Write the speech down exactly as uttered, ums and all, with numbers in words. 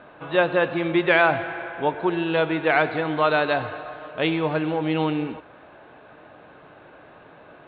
محدثة بدعة وكل بدعة ضلالة. أيها المؤمنون،